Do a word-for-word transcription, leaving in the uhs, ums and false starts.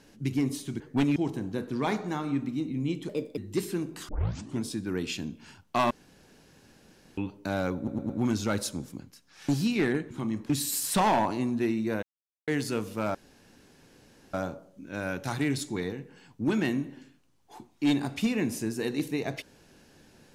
begins to be when you important that right now you begin you need to add a different consideration of uh, women's rights movement. Here, we saw in the uh, years of uh, uh, uh, Tahrir Square, women in appearances, if they appear